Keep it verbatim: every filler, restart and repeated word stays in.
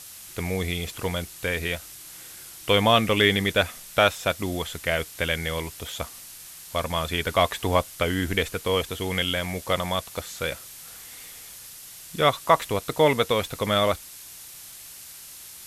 muihin instrumentteihin. Ja toi mandoliini, mitä tässä duossa käyttelen, niin on ollut tuossa varmaan siitä kaksituhattayksitoista suunnilleen mukana matkassa. Ja, ja kaksituhattakolmetoista, kun me alettiin